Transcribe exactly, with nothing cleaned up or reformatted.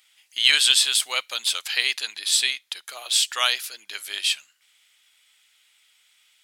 He uses his weapons of hate and deceit to cause strife and division.